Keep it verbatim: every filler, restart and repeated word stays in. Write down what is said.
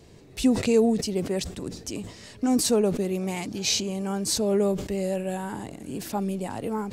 più che utile per tutti, non solo per i medici, non solo per i familiari, ma